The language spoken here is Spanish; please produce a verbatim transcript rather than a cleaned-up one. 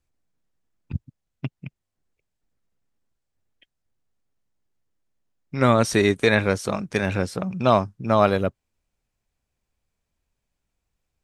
No, sí, tienes razón, tienes razón. No, no vale la